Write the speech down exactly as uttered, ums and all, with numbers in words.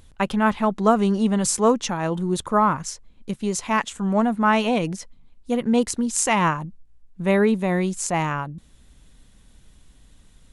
I cannot help loving even a slow child who is cross, if he is hatched from one of my eggs, yet it makes me sad, very, very sad.